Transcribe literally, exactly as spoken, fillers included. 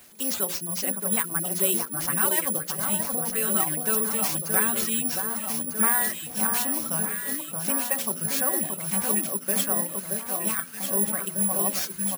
is dat ze dan zeggen van ja, maar dan deze maar verhalen hebben, want dat zijn geen voorbeelden, anekdotes, situatie. Maar ja, sommige vind ik best wel persoonlijk en vind ik ook best wel ja, over, ik noem maar wat,